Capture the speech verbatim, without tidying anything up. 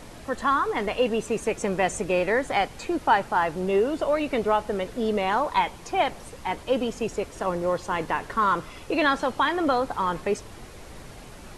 For Tom and the A B C six investigators at two five five news, or you can drop them an email at tips at A B C six on your side dot com. You can also find them both on Facebook.